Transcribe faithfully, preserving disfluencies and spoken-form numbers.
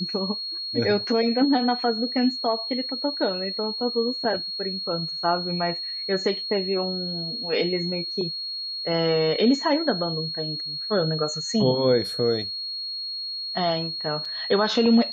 Tô eu tô ainda na na fase do Can't Stop que ele tá tocando, então tá tudo certo por enquanto, sabe. Mas eu sei que teve um eles meio que, eh, ele saiu da banda um tempo, não foi um negócio assim? Foi, foi. É, então. Eu acho ele um